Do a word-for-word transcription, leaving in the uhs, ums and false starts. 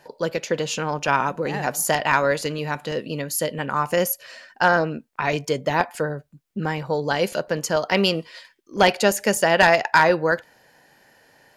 like a traditional job where yeah. you have set hours and you have to, you know, sit in an office. Um, I did that for my whole life up until, I mean, like Jessica said, I, I worked